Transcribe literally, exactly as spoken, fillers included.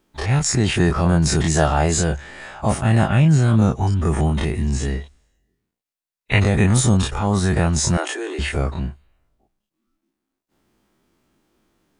Herzlich willkommen zu dieser Reise auf eine einsame, unbewohnte Insel, in der Genuss und Pause ganz natürlich wirken.